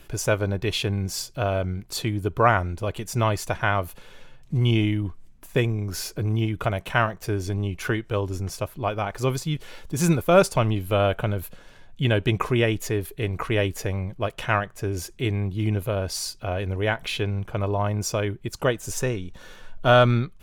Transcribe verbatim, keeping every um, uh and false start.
per seven additions um, to the brand. Like, it's nice to have new things and new kind of characters and new troop builders and stuff like that, because obviously you, this isn't the first time you've uh, kind of, you know, been creative in creating like characters in universe uh, in the Reaction kind of line, so it's great to see. Um,